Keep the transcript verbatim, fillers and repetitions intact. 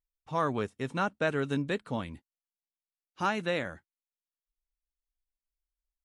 par with, if not better than Bitcoin. Hi there.